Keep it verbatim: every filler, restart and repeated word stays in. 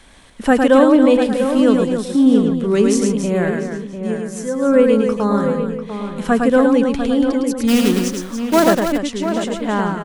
If I could only make you feel the keen, bracing air, the exhilarating climb, if I could only paint its beauties, what a picture you should have.